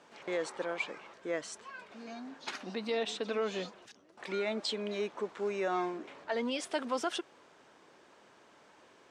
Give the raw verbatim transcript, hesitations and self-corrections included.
Jest drożej, jest. Będzie jeszcze drożej. Klienci mniej kupują. Ale nie jest tak, bo zawsze